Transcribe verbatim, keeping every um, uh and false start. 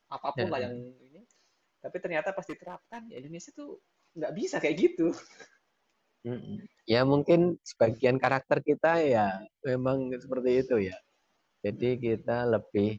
apapun yeah. lah yang ini. Tapi ternyata pas diterapkan ya Indonesia tuh nggak bisa kayak gitu. Ya mungkin sebagian karakter kita ya memang seperti itu ya. Jadi kita lebih